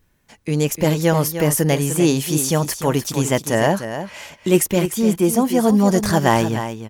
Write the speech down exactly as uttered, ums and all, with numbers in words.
Une expérience personnalisée et efficiente pour l'utilisateur, l'expertise des environnements de travail.